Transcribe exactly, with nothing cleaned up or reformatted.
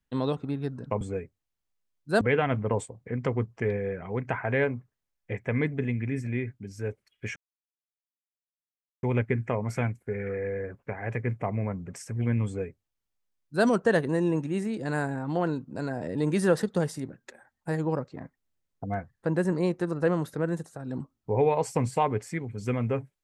الموضوع كبير جدا. طب ازاي؟ زي ما- بعيد عن الدراسة، انت كنت او انت حاليا اهتميت بالانجليزي ليه بالذات في شغلك انت، او مثلا في في حياتك انت عموما بتستفيد منه ازاي؟ زي ما قلت لك ان الانجليزي، انا عموما انا الانجليزي لو سبته هيسيبك، هيجرك يعني. تمام. فانت لازم ايه تفضل دايما مستمر ان انت تتعلمه. وهو اصلا صعب تسيبه في الزمن ده.